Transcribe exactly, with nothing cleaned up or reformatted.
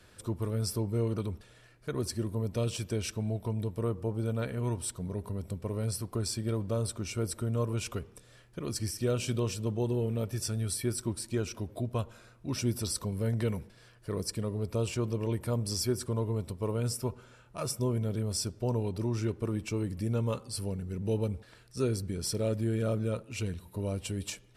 Prvenstvo u Beogradu. Hrvatski rukometaši teškom mukom do prve pobjede na Europskom rukometnom prvenstvu koje se igra u Danskoj, Švedskoj i Norveškoj. Hrvatski skijaši došli do bodova u natjecanju svjetskog skijaškog kupa u švicarskom Wengenu. Hrvatski nogometaši odabrali kamp za svjetsko nogometno prvenstvo, a s novinarima se ponovo družio prvi čovjek Dinama Zvonimir Boban. Za S B S radio javlja Željko Kovačević.